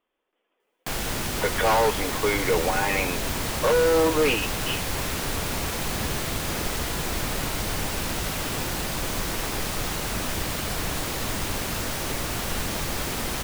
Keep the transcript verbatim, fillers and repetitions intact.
The calls include a whining, "Oh, leak,"